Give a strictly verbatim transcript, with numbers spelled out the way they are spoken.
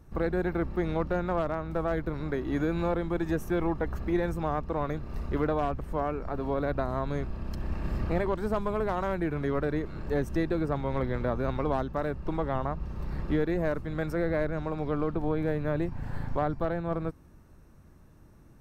Separate ഒരു trip ഇങ്ങോട്ട് തന്നെ വരേണ്ടതായിട്ടുണ്ട്. ഇതെന്ന് പറയുമ്പോൾ ഒരു ജസ്റ്റ് റൂട്ട് എക്സ്പീരിയൻസ് മാത്രമാണ്. ഇവിടെ വാട്ടർഫാൾ, അതുപോലെ ഡാം, ഇങ്ങനെ കുറച്ച് സംഭവങ്ങൾ കാണാൻ വേണ്ടിയിട്ടുണ്ട്. ഇവിടെ ഒരു എസ്റ്റേറ്റൊക്കെ സംഭവങ്ങളൊക്കെ ഉണ്ട്. അത് നമ്മൾ വാൽപ്പാറ എത്തുമ്പോൾ കാണാം. ഈ ഒരു ഹെയർ പിൻ ഫെൻസൊക്കെ കയറി നമ്മൾ മുകളിലോട്ട് പോയി കഴിഞ്ഞാൽ വാൽപ്പാറ എന്ന് പറയുന്ന